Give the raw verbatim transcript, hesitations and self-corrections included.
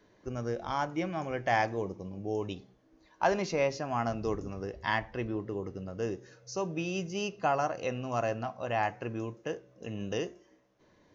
കൊടുക്കുന്നത് ആദ്യം നമ്മൾ ടാഗ് കൊടുക്കുന്നു ബോഡി, അതിനുശേഷമാണ് എന്ത് കൊടുക്കുന്നത് ആട്രിബ്യൂട്ട് കൊടുക്കുന്നത്. സോ ബി ജി കളർ എന്ന് പറയുന്ന ഒരു ആട്രിബ്യൂട്ട് ഉണ്ട്.